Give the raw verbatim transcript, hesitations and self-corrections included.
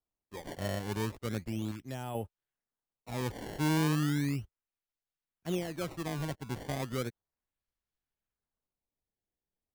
Yeah, uh, it is going to be, now, I assume, I mean, I guess we don't have to decide yet